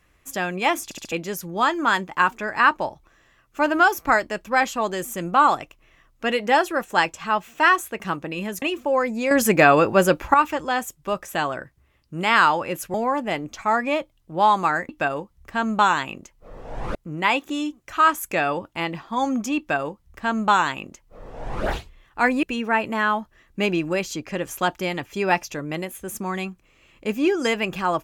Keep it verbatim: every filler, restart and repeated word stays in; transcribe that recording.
milestone yesterday, just one month after Apple. For the most part, the threshold is symbolic, but it does reflect how fast the company has. twenty-four years ago, it was a profitless bookseller. Now it's more than Target, Walmart, Depot combined. Nike, Costco, and Home Depot combined. Are you busy right now? Maybe wish you could have slept in a few extra minutes this morning? If you live in California,